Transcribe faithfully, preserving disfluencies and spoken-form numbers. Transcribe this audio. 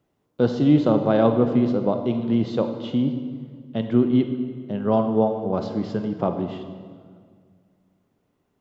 a series of biographies about Eng Lee Seok Chee, Andrew Yip and Ron Wong was recently published